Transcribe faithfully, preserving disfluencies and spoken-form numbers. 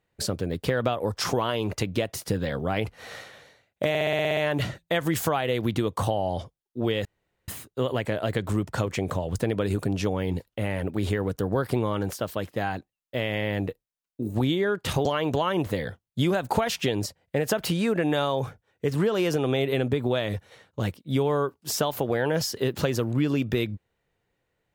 something they care about or trying to get to there, right? And every Friday we do a call with like a like a group coaching call with anybody who can join, and we hear what they're working on and stuff like that. And we're flying blind there. You have questions, and it's up to you to know. It really isn't made in a big way. Like your self-awareness, it plays a really big